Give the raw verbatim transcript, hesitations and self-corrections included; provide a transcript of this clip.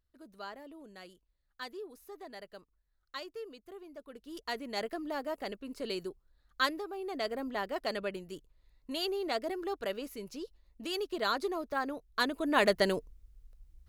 నాలుగు ద్వారాలూ ఉన్నాయి, అది ఉస్సద నరకం, అయితే మిత్రవిందకుడికి అది నరకంలాగా కనిపించలేదు, అందమైన నగరంలాగా కనబడింది, నేనీ నగరంలో ప్రవేశించి, దీనికి రాజునవుతాను, అనుకున్నాడతను.